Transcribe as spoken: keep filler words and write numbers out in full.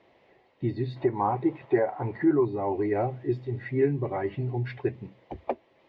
Die Systematik der Ankylosaurier ist in vielen Bereichen umstritten.